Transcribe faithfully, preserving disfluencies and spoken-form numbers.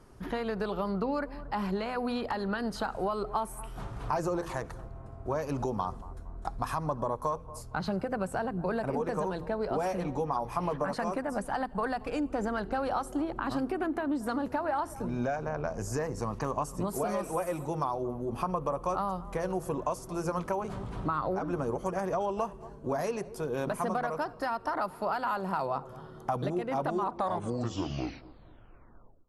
خالد الغندور أهلاوي المنشأ والأصل. عايز أقول لك حاجة، وائل جمعة، محمد بركات. عشان كده بسألك بقول لك أنت زملكاوي أصلي. وائل جمعة ومحمد بركات. عشان كده بسألك بقول لك أنت زملكاوي أصلي، عشان كده أنت مش زملكاوي أصلي. لا لا لا إزاي زملكاوي أصلي؟ نص وائل, نص. وائل جمعة ومحمد بركات آه. كانوا في الأصل زملكاوية. معقول؟ قبل ما يروحوا الأهلي. أه والله. وعيلة محمد بس بركات اعترف وقال على الهوا، لكن أنت ما اعترفتش.